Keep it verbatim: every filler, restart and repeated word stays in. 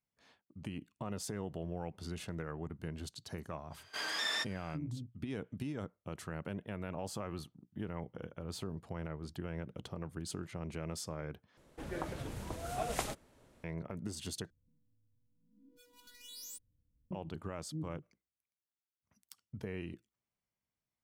the unassailable moral position there would have been just to take off and be a be a, a tramp. And and then also I was, you know, at a certain point I was doing a, a ton of research on genocide. And this is just a I'll digress, but they